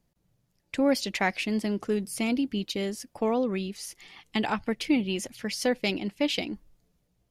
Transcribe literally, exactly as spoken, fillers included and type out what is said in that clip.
Tourist attractions include sandy beaches, coral reefs, and opportunities for surfing and fishing.